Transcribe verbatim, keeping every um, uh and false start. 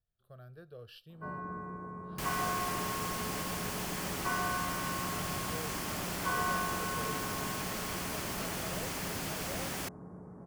کننده داشتیم و